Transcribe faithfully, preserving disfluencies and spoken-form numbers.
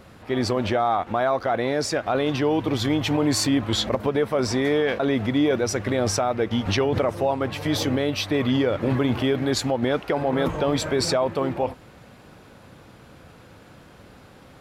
Eles onde há maior carência, além de outros vinte municípios, para poder fazer a alegria dessa criançada aqui. De outra forma, dificilmente teria um brinquedo nesse momento, que é um momento tão especial, tão importante.